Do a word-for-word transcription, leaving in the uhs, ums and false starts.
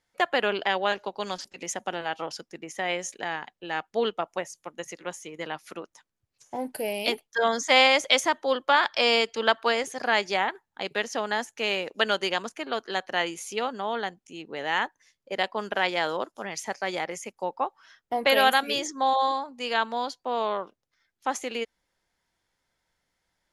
pero el agua del coco no se utiliza para el arroz, se utiliza es la, la pulpa, pues, por decirlo así, de la fruta. Ok. Entonces, esa pulpa eh, tú la puedes rallar. Hay personas que, bueno, digamos que lo- la tradición, ¿no? La antigüedad era con rallador, ponerse a rallar ese coco, Ok, pero ahora sí. mismo, digamos, por facilidad